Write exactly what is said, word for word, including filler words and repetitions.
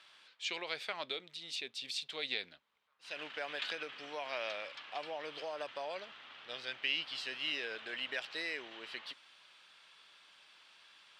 sur le référendum d'initiative citoyenne. Ça nous permettrait de pouvoir euh, avoir le droit à la parole dans un pays qui se dit euh, de liberté où effectivement